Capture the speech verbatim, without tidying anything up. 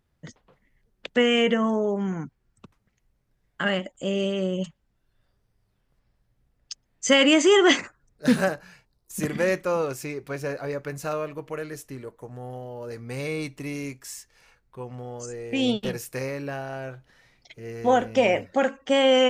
Pero, mm, a ver, eh, ¿serie sirve? Sirve de todo, sí. Pues eh, había pensado algo por el estilo, como de Matrix, como de Sí. Interstellar. ¿Por qué? eh, Porque